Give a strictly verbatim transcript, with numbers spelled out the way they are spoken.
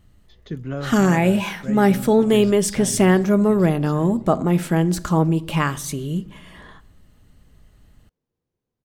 Hi, my full name is Cassandra Moreno, but my friends call me Cassie.